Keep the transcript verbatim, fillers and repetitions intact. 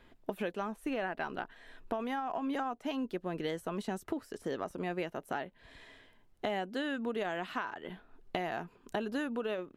och försökt lansera det här till andra. Om jag, om jag tänker på en grej som känns positiv, alltså om jag vet att så här, eh, du borde göra det här. Eh, eller du borde